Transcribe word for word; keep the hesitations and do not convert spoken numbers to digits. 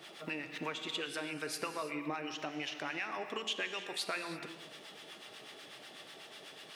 właściciel zainwestował i ma już tam mieszkania, a oprócz tego powstają